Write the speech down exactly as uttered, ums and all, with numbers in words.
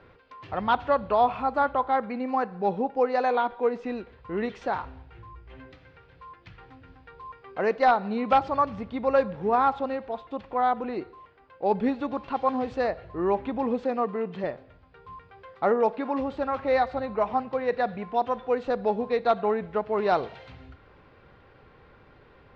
আৰু মাত্ৰ দহ হাজাৰ টকাৰ বিনিময়ত বহু পৰিয়ালে লাভ কৰিছিল ৰিক্সা। আৰু এতিয়া নিৰ্বাচনত জিকিবলৈ ভুৱা আঁচনিৰ প্ৰস্তুত কৰা বুলি অভিযোগ উত্থাপন হৈছে ৰকিবুল হুছেইনৰ বিৰুদ্ধে। আৰু ৰকিবুল হুছেইনৰ সেই আঁচনি গ্ৰহণ কৰি এতিয়া বিপদত পৰিছে বহুকেইটা দৰিদ্ৰ পৰিয়াল।